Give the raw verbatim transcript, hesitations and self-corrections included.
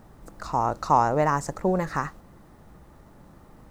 ขอขอเวลาสักครู่นะคะ